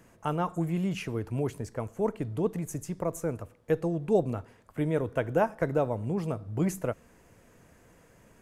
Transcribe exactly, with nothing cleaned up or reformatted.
Она увеличивает мощность конфорки до тридцати процентов. Это удобно, к примеру, тогда, когда вам нужно быстро